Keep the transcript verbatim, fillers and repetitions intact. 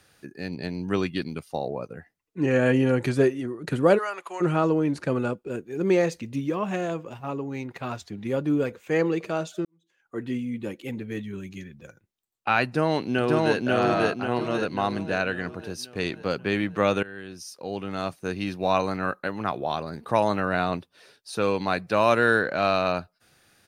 and, and really get into fall weather. Yeah, you know, because because right around the corner, Halloween's coming up. Uh, let me ask you, do y'all have a Halloween costume? Do y'all do like family costumes, or do you like individually get it done? I don't know don't that. Know uh, that. I don't know that, that mom and dad are going to participate, that, but baby brother is old enough that he's waddling or not waddling, crawling around. So my daughter, uh,